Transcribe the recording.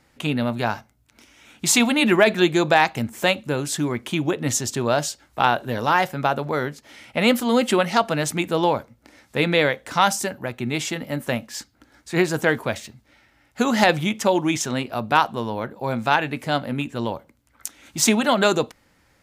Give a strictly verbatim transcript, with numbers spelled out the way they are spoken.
kingdom of God. You see, we need to regularly go back and thank those who were key witnesses to us by their life and by the words, and influential in helping us meet the Lord. They merit constant recognition and thanks. So here's the third question. Who have you told recently about the Lord or invited to come and meet the Lord? You see, we don't know the